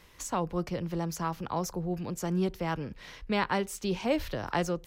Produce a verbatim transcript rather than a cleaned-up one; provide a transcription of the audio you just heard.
Nassaubrücke in Wilhelmshaven ausgehoben und saniert werden. Mehr als die Hälfte, also